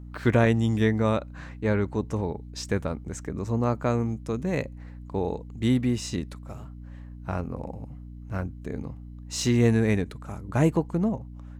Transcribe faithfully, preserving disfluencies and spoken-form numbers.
暗い人間がやることをしてたんですけど、そのアカウントでこう ビービーシー とかあのなんていうの シーエヌエヌ とか外国の